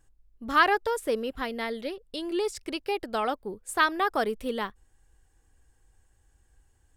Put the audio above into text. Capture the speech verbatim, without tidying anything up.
ଭାରତ ସେମିଫାଇନାଲରେ English cricket ଦଳକୁ ସାମ୍ନା କରିଥିଲା ।